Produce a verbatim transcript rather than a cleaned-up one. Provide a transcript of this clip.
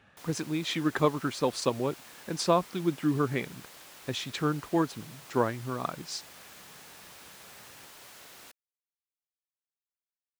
Presently she recovered herself somewhat, and softly withdrew her hand, as she turned towards me, drying her eyes.